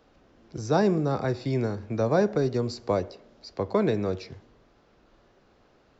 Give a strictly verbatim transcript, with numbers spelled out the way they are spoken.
займ на афина давай пойдем спать спокойной ночи